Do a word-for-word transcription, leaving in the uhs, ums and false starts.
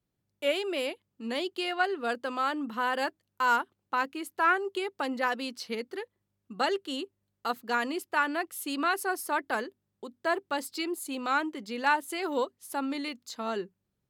एहिमे नहि केवल वर्तमान भारत आ पाकिस्तान के पंजाबी क्षेत्र, बल्कि अफगानिस्तानक सीमासँ सटल उत्तर पश्चिम सीमान्त जिला सेहो सम्मिलित छल।